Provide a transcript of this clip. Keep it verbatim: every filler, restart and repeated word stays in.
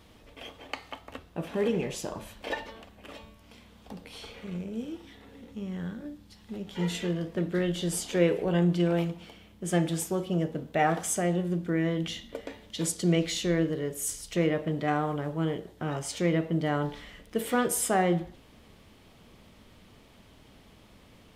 of hurting yourself. Okay, and making sure that the bridge is straight. What I'm doing is I'm just looking at the back side of the bridge just to make sure that it's straight up and down. I want it uh, straight up and down. The front side